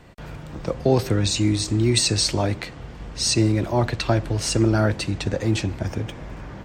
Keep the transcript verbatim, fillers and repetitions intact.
The authors use neusis like, seeing an archetypal similarity to the ancient method.